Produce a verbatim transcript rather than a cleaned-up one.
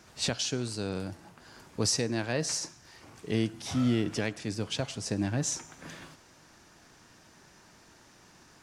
chercheuse euh, au C N R S et qui est directrice de recherche au C N R S.